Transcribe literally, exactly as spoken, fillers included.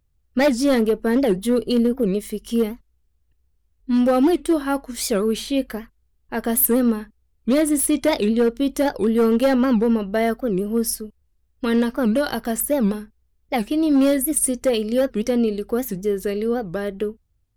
Maji yangepanda juu ili kunifikia. Mbwa mwitu hakushawishika. Akasema, miezi sita iliyopita uliongea mambo mabaya kunihusu. Mwanakondoo akasema, lakini miezi sita iliyopita nilikuwa sijazaliwa bado.